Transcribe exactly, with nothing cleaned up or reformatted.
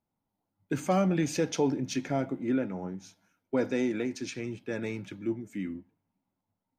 The family settled in Chicago, Illinois, where they later changed their name to Bloomfield.